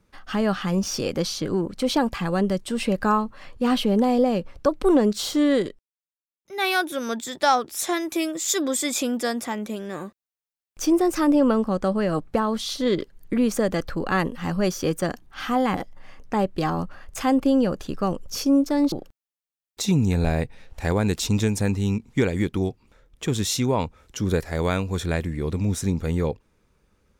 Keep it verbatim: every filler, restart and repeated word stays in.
还有含血的食物，就像台湾的猪血糕、鸭血那一类都不能吃。那要怎么知道餐厅是不是清真餐厅呢？清真餐厅门口都会有标示，绿色的图案还会写着 Halal， 代表餐厅有提供清真食物。近年来，台湾的清真餐厅越来越多，就是希望住在台湾或是来旅游的穆斯林朋友